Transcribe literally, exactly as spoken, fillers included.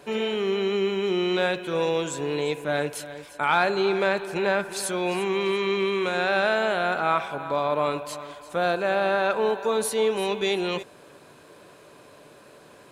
الجنة أزلفت علمت نفس ما أحضرت فلا أقسم بالخ